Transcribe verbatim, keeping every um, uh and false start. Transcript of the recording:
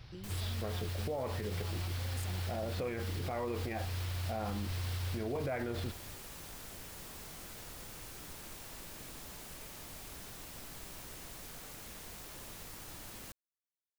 right? So qualitative differences. Uh, so if, if I were looking at, um, you know, what diagnosis